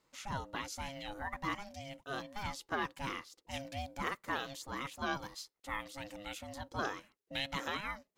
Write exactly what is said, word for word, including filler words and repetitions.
show by saying you heard about Indeed on this podcast. Indeed.com slash lawless. Terms and conditions apply. Need to hire?